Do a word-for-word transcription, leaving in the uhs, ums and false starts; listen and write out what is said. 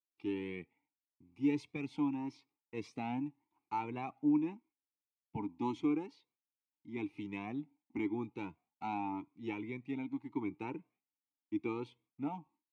que diez personas están, habla una por dos horas y al final pregunta, uh, ¿y alguien tiene algo que comentar? Y todos, no,